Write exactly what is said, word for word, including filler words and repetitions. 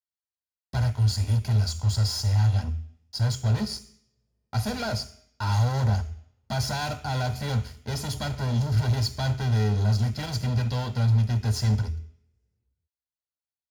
para conseguir que las cosas se hagan. ¿Sabes cuál es? Hacerlas ahora. Pasar a la acción. Esto es parte del libro y es parte de las lecciones que intento transmitirte siempre.